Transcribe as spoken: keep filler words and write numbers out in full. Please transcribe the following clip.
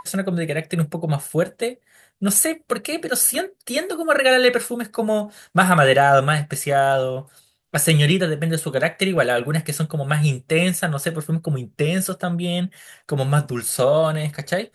persona como de carácter un poco más fuerte. No sé por qué, pero sí entiendo cómo regalarle perfumes como más amaderados, más especiados. A señoritas depende de su carácter, igual, algunas que son como más intensas, no sé, perfumes como intensos también, como más dulzones, ¿cachai?